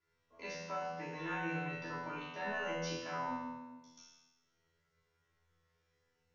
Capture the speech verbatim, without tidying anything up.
Es parte del área metropolitana de Chicago.